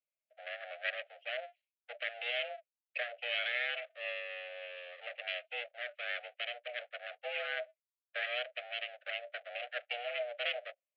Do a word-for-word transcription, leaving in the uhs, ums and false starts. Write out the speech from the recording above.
una mejor atención. Y también considerar eh, lo que me decís, ¿no? Sobre diferentes alternativas, poder tener en cuenta también opiniones diferentes.